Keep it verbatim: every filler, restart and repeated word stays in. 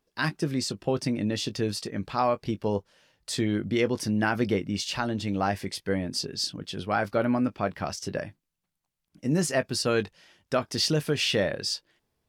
actively supporting initiatives to empower people to be able to navigate these challenging life experiences, which is why I've got him on the podcast today. In this episode, Doctor Schliffer shares